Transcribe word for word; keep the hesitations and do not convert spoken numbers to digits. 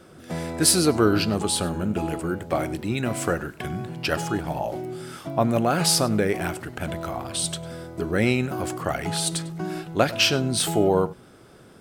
This is a version of a sermon delivered by the Dean of Fredericton, Jeffrey Hall, on the last Sunday after Pentecost, the reign of Christ, lections for